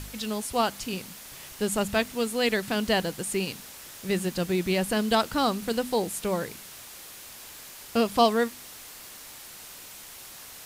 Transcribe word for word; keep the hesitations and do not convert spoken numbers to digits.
Regional SWAT team. The suspect was later found dead at the scene. Visit W B S M dot com for the full story. Uh, Fall River